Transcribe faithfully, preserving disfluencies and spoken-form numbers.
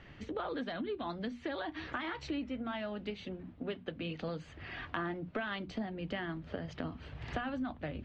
Well, there's only one. There's Cilla. I actually did my audition with the Beatles, and Brian turned me down first off. So I was not very